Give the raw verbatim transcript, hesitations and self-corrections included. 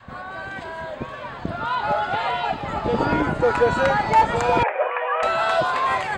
Jesse,